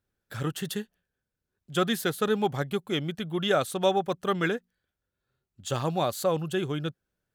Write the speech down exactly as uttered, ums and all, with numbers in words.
ଡରୁଛି ଯେ ଯଦି ଶେଷରେ ମୋ ଭାଗ୍ୟକୁ ଏମିତି ଗୁଡ଼ିଏ ଆସବାବପତ୍ର ମିଳେ, ଯାହା ମୋ ଆଶା ଅନୁଯାୟୀ ହୋଇନ...